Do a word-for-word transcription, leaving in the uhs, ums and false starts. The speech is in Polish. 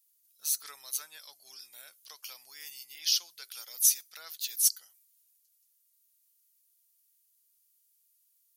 Zgromadzenie Ogólne proklamuje niniejszą Deklarację Praw Dziecka.